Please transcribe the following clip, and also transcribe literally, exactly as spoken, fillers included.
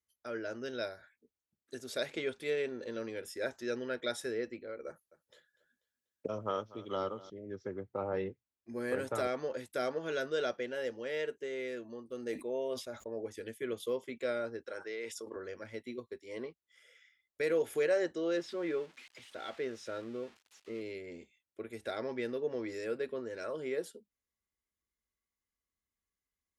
hablando en la... eh, Tú sabes que yo estoy en, en la universidad, estoy dando una clase de ética, ¿verdad? Ajá, sí, claro, sí, yo sé que estás ahí. Bueno, Cuéntame. estábamos, estábamos hablando de la pena de muerte, de un montón de cosas, como cuestiones filosóficas detrás de eso, problemas éticos que tiene. Pero fuera de todo eso, yo estaba pensando, eh, porque estábamos viendo como videos de condenados y eso,